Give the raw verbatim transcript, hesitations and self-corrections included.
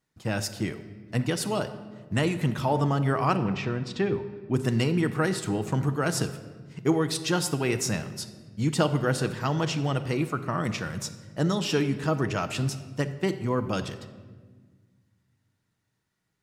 CastQ. And guess what? Now you can call them on your auto insurance too, with the Name Your Price tool from Progressive. It works just the way it sounds. You tell Progressive how much you want to pay for car insurance, and they'll show you coverage options that fit your budget.